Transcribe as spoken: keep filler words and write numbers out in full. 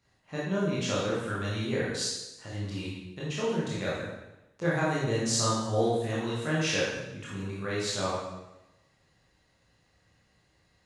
had known each other for many years, had indeed been children together, there having been some old family friendship between the Greystoke